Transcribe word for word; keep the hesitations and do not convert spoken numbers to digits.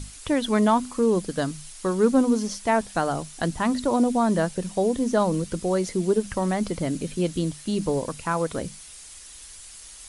Hunters were not cruel to them, for Reuben was a stout fellow, and thanks to Onawandah could hold his own with the boys who would have tormented him if he had been feeble or cowardly.